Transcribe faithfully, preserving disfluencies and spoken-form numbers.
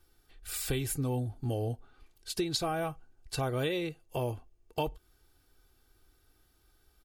Faith No More. Sten Sejer takker af og op.